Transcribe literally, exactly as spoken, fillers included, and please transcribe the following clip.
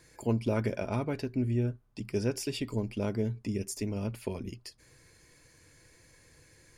Grundlage erarbeiteten wir die gesetzliche Grundlage, die jetzt dem Rat vorliegt.